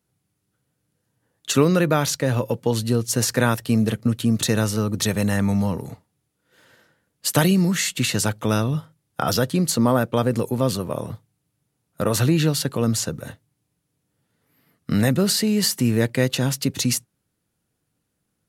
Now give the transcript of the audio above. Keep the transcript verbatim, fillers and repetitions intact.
Člun rybářského opozdilce s krátkým drknutím přirazil k dřevěnému molu. Starý muž tiše zaklel a zatímco malé plavidlo uvazoval, rozhlížel se kolem sebe. Nebyl si jistý, v jaké části přístavu